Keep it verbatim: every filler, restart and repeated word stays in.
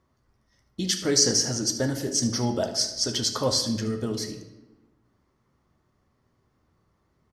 Each process has its benefits and drawbacks, such as cost and durability.